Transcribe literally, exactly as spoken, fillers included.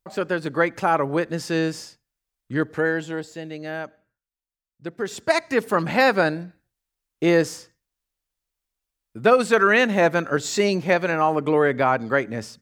So there's a great cloud of witnesses. Your prayers are ascending up. The perspective from heaven is those that are in heaven are seeing heaven and all the glory of God and greatness.